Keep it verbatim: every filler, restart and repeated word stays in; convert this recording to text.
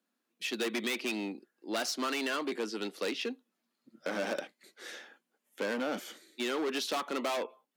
should they be making less money now because of inflation? Uh, fair enough. You know, we're just talking about